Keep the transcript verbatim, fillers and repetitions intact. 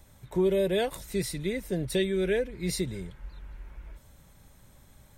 Nekk urareɣ tislit netta yurar isili.